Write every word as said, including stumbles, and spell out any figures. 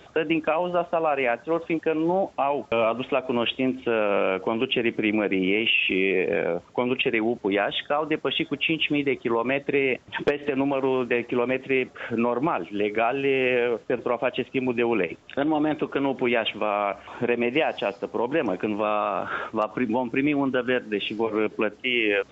stă din cauza salariaților, fiindcă nu au adus la cunoștință conducerii primăriei și conducerii U P U Iași că au depășit cu cinci mii de kilometri peste numărul de kilometri normal, legale, pentru a face schimbul de ulei. În momentul când U P U Iași va remedia această problemă, când va, va, vom primi undă verde și vor plăti